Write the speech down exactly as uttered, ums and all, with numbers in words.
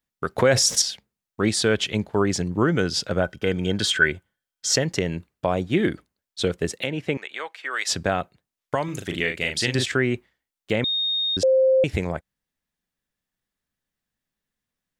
Requests, research, inquiries, and rumors about the gaming industry sent in by you. So if there's anything that you're curious about from the video games industry, game, anything like